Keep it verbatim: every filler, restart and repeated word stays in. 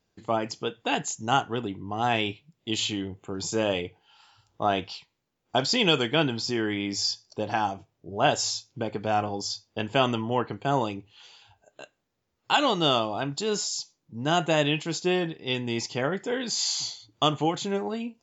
fights, but that's not really my issue per se. Like, I've seen other Gundam series that have less mecha battles and found them more compelling. I don't know. I'm just not that interested in these characters, unfortunately.